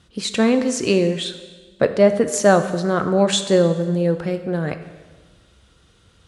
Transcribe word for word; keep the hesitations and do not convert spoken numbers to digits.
He strained his ears, but death itself was not more still than the opaque night.